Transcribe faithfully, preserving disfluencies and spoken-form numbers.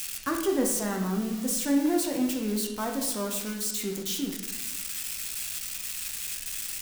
After this ceremony, the strangers are introduced by the sorcerers to the chief.